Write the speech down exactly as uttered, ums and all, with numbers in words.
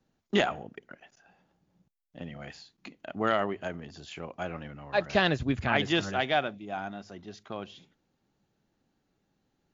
Yeah, we'll be right. Anyways, where are we? I mean, it's a show. I don't even know where I've we're kind at. of, we've kind I of. I just, started. I gotta be honest. I just coached